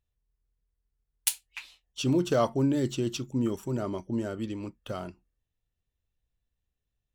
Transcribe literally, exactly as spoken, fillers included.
Kimu kya kuna eky'ekikumi ofuna amakumi abiri mu ttaano.